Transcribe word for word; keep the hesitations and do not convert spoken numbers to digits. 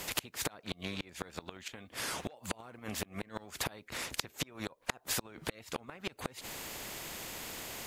to kickstart your New Year's resolution, what vitamins and minerals take to feel your absolute best, or maybe a question